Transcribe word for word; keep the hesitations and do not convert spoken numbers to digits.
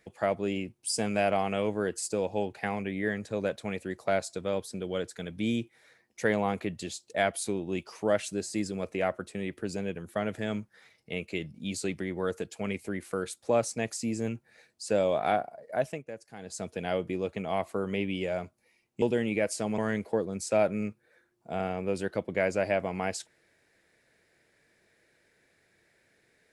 we'll probably send that on over. It's still a whole calendar year until that twenty-three class develops into what it's going to be. Treylon could just absolutely crush this season with the opportunity presented in front of him, and could easily be worth a twenty-three first plus next season. So I, I think that's kind of something I would be looking to offer. Maybe uh, older, and you got someone in Cortland Sutton. Um, those are a couple guys I have on my squad.